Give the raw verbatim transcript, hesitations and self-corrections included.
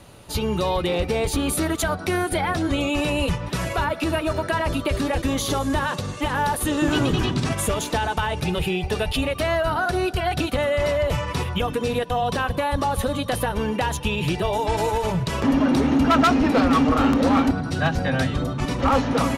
信号で停止する直前にバイクが横から来てクラクション鳴らす。そしたらバイクの人が切れて降りてきて、よく見るとトータルテンボス藤田さんらしき人。お前結果出してたよなこれ。おい出してないよ。出した。